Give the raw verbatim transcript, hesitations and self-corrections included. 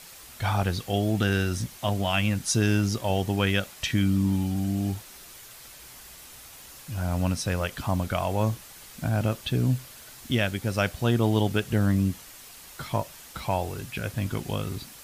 God, as old as Alliances all the way up to, I want to say like Kamigawa I had up to. Yeah, because I played a little bit during co college, I think it was.